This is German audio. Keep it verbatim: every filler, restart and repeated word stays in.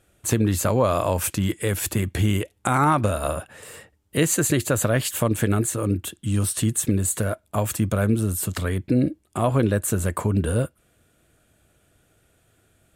ziemlich sauer auf die F D P. Aber ist es nicht das Recht von Finanz- und Justizminister, auf die Bremse zu treten, auch in letzter Sekunde?